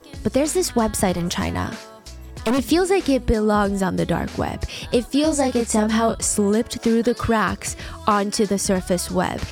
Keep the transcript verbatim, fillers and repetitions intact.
But there's this website in China, and it feels like it belongs on the dark web. It feels like it somehow slipped through the cracks onto the surface web.